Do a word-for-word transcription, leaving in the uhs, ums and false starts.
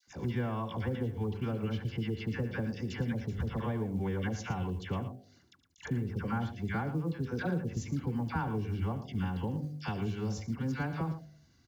Ugye a, a vegyesbolt tulajdonos egyébként egyben és ennek egyfajta rajongója, megszállottja. Ő a második áldozat, őt az eredeti szinkronban Pálos Zsuzsa, imádom, Pálos Zsuzsa szinkronizálta,